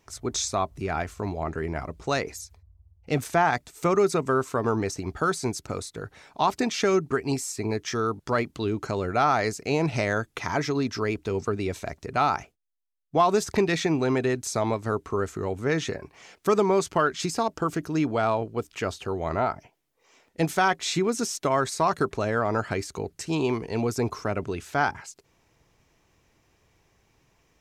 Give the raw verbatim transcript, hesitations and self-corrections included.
which stopped the eye from wandering out of place. In fact, photos of her from her missing persons poster often showed Britney's signature bright blue-colored eyes and hair casually draped over the affected eye. While this condition limited some of her peripheral vision, for the most part, she saw perfectly well with just her one eye. In fact, she was a star soccer player on her high school team and was incredibly fast.